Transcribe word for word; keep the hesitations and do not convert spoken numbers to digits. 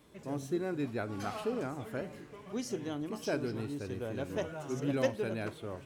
Bon, c'est l'un des derniers marchés, hein, en fait. Oui, c'est le dernier marché. Qu'est-ce que ça a donné cette année? C'est la, la fête. Le bilan cette année à Sorges.